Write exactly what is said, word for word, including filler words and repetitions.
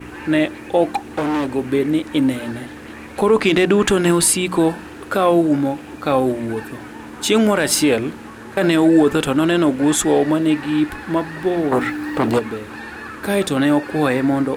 ne ok onego bed ni inene. Koro kinde duto ne osiko ka oumo ka owuotho. Chieng' moro achiel kane owuotho to noneno guswa manigi mabor to jaber. Kae to ne okwoye mondo